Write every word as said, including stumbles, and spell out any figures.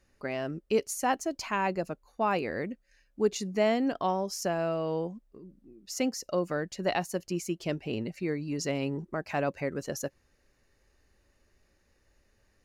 it sets a tag of acquired, which then also syncs over to the S F D C campaign if you're using Marketo paired with S F D C.